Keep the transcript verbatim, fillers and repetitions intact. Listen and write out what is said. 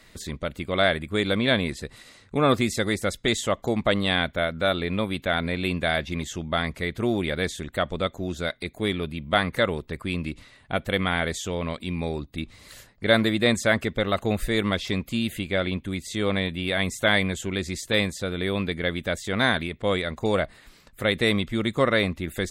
in particolare di quella milanese. Una notizia questa spesso accompagnata dalle novità nelle indagini su Banca Etruria. Adesso il capo d'accusa è quello di bancarotte, quindi a tremare sono in molti. Grande evidenza anche per la conferma scientifica, l'intuizione di Einstein sull'esistenza delle onde gravitazionali e poi ancora fra i temi più ricorrenti il